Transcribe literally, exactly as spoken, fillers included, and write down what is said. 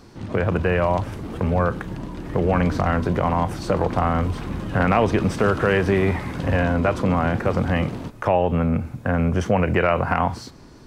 We had the day off from work. The warning sirens had gone off several times, and I was getting stir crazy, and that's when my cousin Hank called and, and just wanted to get out of the house.